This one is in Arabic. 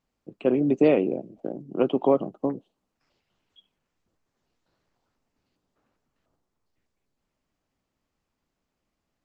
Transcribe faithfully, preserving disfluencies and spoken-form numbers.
الكارير بتاعي يعني، فاهم؟ لا تقارن خالص.